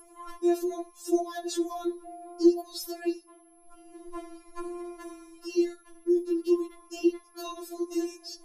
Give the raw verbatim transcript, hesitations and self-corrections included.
Therefore, four minus one equals three. Here, we've been given eight colorful buildings.